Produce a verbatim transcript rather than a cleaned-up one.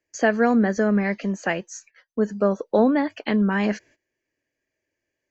several Mesoamerican sites, with both Olmec and Maya